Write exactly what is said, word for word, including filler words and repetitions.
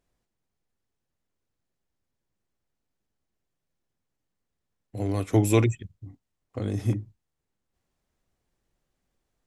Vallahi çok zor iş. Hani